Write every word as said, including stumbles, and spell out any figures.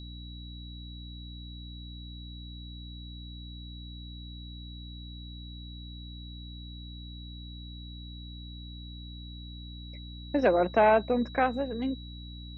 Mas agora está estão de casa, nem